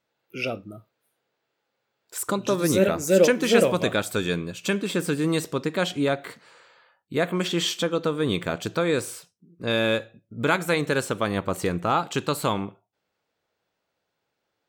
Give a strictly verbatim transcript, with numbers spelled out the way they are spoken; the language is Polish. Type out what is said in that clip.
Żadna. Skąd to wynika? Zero, Z czym ty się zerowa. spotykasz codziennie? Z czym ty się codziennie spotykasz i jak, jak myślisz, z czego to wynika? Czy to jest e, brak zainteresowania pacjenta? Czy to są